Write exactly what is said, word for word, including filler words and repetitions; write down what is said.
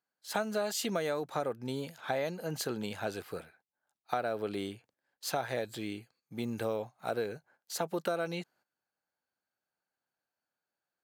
सानजा सिमायाव भारतनि हायेन ओनसोलनि हाजोफोर आरावली, सह्याद्री, विंध्य आरो सापुतारानि